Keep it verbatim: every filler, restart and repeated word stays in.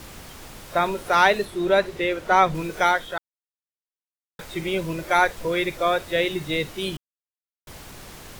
तमसाइल सूरज देवता हुनका लक्ष्मी हुनका छोड़ि कऽ चलि जेती।